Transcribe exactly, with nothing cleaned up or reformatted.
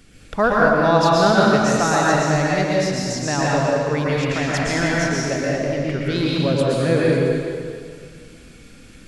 Parker lost none of its size and magnificence now that the greenish transparency that had intervened was removed.